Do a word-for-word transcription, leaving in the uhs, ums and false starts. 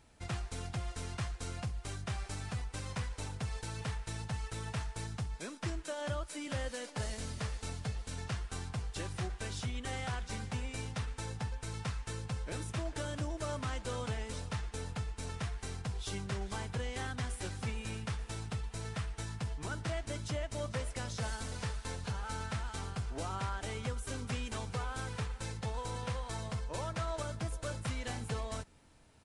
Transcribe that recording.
Îmi cântă roțile de tren ce fug pe șine argintii, îmi spun că nu mă mai dorești și nu mai vrei a mea să fii. Mă întreb de ce vorbesc așa, oare eu sunt vinovat? O, o nouă despărțire în zori.